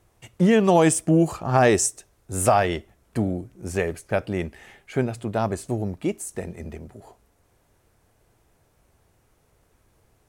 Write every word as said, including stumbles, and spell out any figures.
Ihr neues Buch heißt Sei du selbst. Kathleen, schön, dass du da bist. Worum geht's denn in dem Buch?